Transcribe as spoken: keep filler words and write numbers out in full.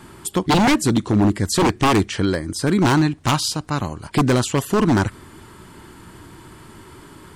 Il mezzo di comunicazione per eccellenza rimane il passaparola, che dalla sua forma